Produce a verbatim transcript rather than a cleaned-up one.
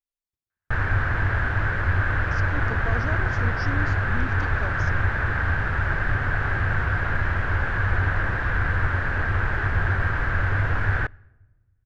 Сколько пожаров случилось в нефтекамске?